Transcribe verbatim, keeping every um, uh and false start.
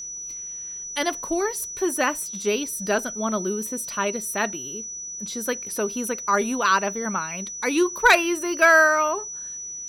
And of course, possessed Jace doesn't want to lose his tie to Sebi. And she's like, so he's like, are you out of your mind? Are you crazy, girl?